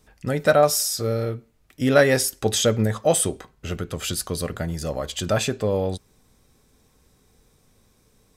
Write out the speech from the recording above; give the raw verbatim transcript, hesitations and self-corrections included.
No i teraz ile jest potrzebnych osób, żeby to wszystko zorganizować? Czy da się to